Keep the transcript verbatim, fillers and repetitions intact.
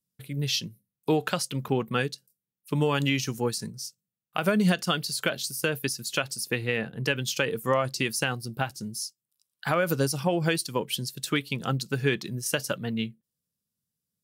recognition, or custom chord mode for more unusual voicings. I've only had time to scratch the surface of Stratosphere here and demonstrate a variety of sounds and patterns. However, there's a whole host of options for tweaking under the hood in the setup menu.